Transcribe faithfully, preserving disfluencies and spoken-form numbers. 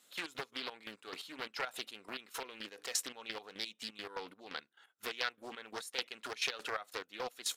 accused of belonging to a human trafficking ring following the testimony of an eighteen-year-old woman. The young woman was taken to a shelter after the office